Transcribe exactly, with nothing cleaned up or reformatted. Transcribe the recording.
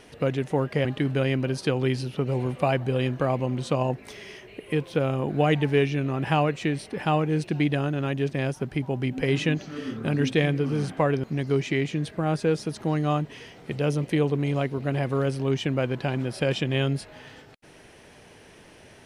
Budget forecast two billion dollars, but it still leaves us with over five billion dollars problem to solve. It's a wide division on how it should, how it is to be done, and I just ask that people be patient, understand that this is part of the negotiations process that's going on. It doesn't feel to me like we're going to have a resolution by the time the session ends.